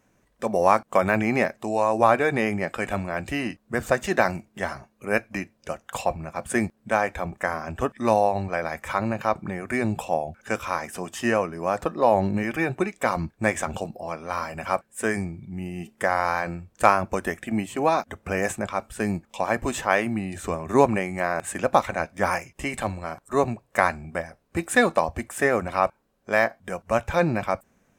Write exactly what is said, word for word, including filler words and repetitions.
ต้องบอกว่าก่อนหน้านี้เนี่ยตัว Warden เองเนี่ยเคยทำงานที่เว็บไซต์ชื่อดังอย่าง เรดดิต ดอท คอม นะครับซึ่งได้ทำการทดลองหลายๆครั้งนะครับในเรื่องของเครือข่ายโซเชียลหรือว่าทดลองในเรื่องพฤติกรรมในสังคมออนไลน์นะครับซึ่งมีการสร้างโปรเจกต์ที่มีชื่อว่า The Place นะครับซึ่งขอให้ผู้ใช้มีส่วนร่วมในงานศิลปะขนาดใหญ่ที่ทำงานร่วมกันแบบพิกเซลต่อพิกเซลนะครับและ The Button นะครับ